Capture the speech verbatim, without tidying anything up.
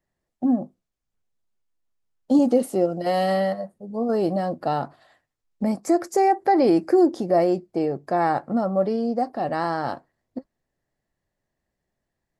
うん、いいですよね。すごいなんか、めちゃくちゃやっぱり空気がいいっていうか、まあ森だから、